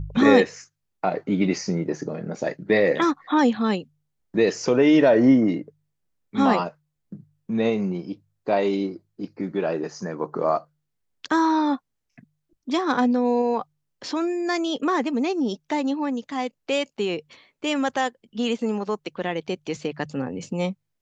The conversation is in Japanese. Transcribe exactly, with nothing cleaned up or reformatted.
はい。で、すあ、イギリスにです。ごめんなさい。で、あ、はいはい。で、それ以来、はい。まあ、年にいっかい行くぐらいですね、僕は。ああ、じゃあ、あの、そんなに、まあ、でも年にいっかい日本に帰ってっていう、で、またイギリスに戻ってこられてっていう生活なんですね。